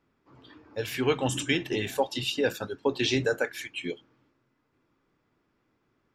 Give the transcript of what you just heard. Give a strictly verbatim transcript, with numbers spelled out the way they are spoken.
Elle fut reconstruite et fortifiée afin de protéger d'attaques futures.